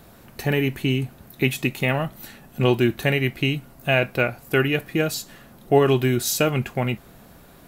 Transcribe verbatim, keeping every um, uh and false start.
ten eighty p H D camera, and it'll do ten eighty p at uh, thirty F P S, or it'll do seven twenty